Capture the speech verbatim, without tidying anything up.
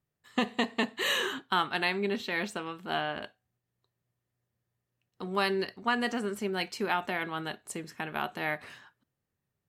um, and I'm going to share some of the one, one that doesn't seem like too out there and one that seems kind of out there.